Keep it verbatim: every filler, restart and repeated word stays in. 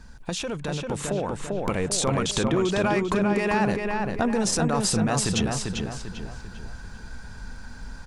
I should have done, it, before, done it before, but I had so but much, had to, so do much to do that I couldn't, get, at get at it. I'm going to send I'm off some, some messages. messages.